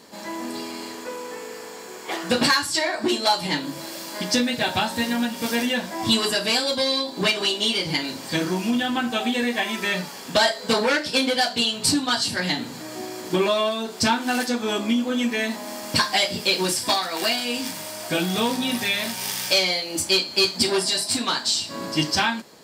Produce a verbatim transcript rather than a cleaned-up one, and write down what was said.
The pastor, we love him. He was available when we needed him. But the work ended up being too much for him. It was far away, and it, it was just too much.